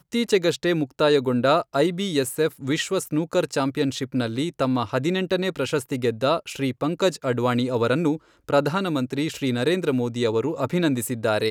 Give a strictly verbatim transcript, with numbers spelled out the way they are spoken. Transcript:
ಇತ್ತೀಚೆಗಷ್ಟೇ ಮುಕ್ತಾಯಗೊಂಡ ಐಬಿಎಸ್ಎಫ್ ವಿಶ್ವ ಸ್ನೂಕರ್ ಚಾಂಪಿಯನ್ಶಿಪ್ನಲ್ಲಿ ತಮ್ಮ ಹದಿನೆಂಟನೇ ಪ್ರಶಸ್ತಿ ಗೆದ್ದ ಶ್ರೀ ಪಂಕಜ್ ಅಡ್ವಾಣಿ ಅವರನ್ನು ಪ್ರಧಾನಮಂತ್ರಿ ಶ್ರೀ ನರೇಂದ್ರ ಮೋದಿ ಅವರು ಅಭಿನಂದಿಸಿದ್ದಾರೆ.